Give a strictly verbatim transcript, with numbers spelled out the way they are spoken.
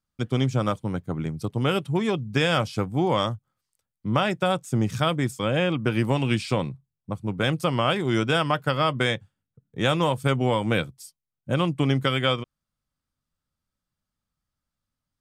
נתונים שאנחנו מקבלים. זאת אומרת, הוא יודע השבוע מה הייתה הצמיחה בישראל ברבעון ראשון. אנחנו באמצע מאי, הוא יודע מה קרה בינואר, פברואר, מרץ. אין לו נתונים כרגע.